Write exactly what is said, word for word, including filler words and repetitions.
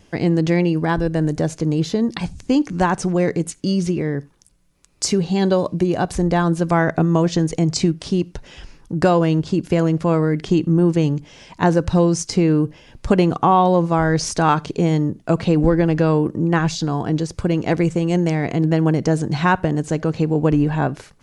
in the journey rather than the destination, I think that's where it's easier to handle the ups and downs of our emotions and to keep going, keep failing forward, keep moving, as opposed to putting all of our stock in, okay, we're going to go national and just putting everything in there. And then when it doesn't happen, it's like, okay, well, what do you have